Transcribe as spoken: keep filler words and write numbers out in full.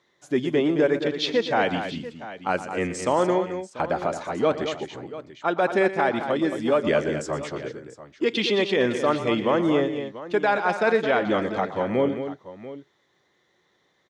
بستگی به این داره که چه تعریفی از انسان و هدف از حیاتش بکنیم. البته تعریف‌های زیادی از انسان شده. یکیش اینه که انسان حیوانیه که در اثر جریان تکامل